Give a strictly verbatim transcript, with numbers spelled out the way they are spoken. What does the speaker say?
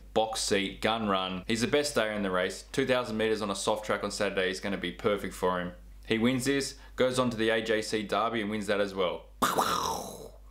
box seat, gun run. He's the best stayer in the race. two thousand meters on a soft track on Saturday is going to be perfect for him. He wins this, goes on to the A J C Derby and wins that as well.